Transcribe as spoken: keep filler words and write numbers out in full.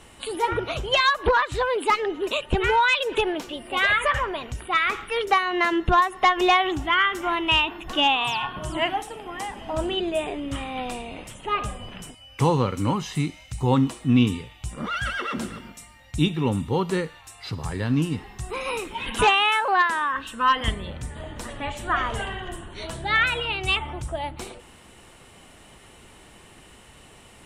Я обожаю загоны. Ты molim te me pitaj. Samo mene. Sad ćeš da nam postavljaš zagonetke. Sve su moje omiljene stvari. Tovar nosi, konj nije. Iglom bode, švalja nije. Pčela. Švalja nije. Šta je švalja? Švalja je neko koje...